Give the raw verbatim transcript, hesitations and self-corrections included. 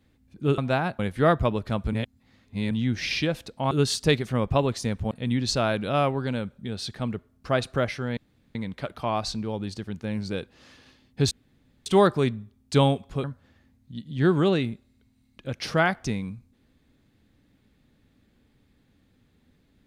On that, if you are a public company and you shift on, let's take it from a public standpoint, and you decide, oh, we're going to you know, succumb to price pressuring and cut costs and do all these different things that historically don't put, you're really attracting